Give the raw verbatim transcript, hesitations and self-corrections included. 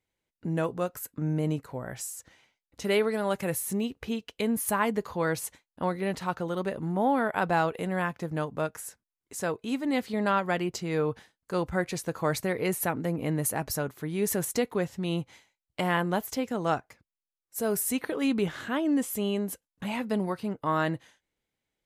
Notebooks mini course. Today, we're going to look at a sneak peek inside the course, and we're going to talk a little bit more about interactive notebooks. So even if you're not ready to go purchase the course, there is something in this episode for you. So stick with me and let's take a look. So secretly behind the scenes, I have been working on